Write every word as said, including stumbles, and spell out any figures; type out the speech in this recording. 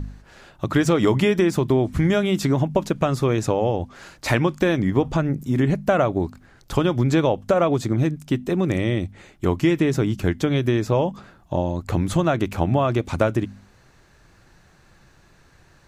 그래서 여기에 대해서도 분명히 지금 헌법재판소에서 잘못된 위법한 일을 했다라고 전혀 문제가 없다라고 지금 했기 때문에 여기에 대해서 이 결정에 대해서 어, 겸손하게 겸허하게 받아들이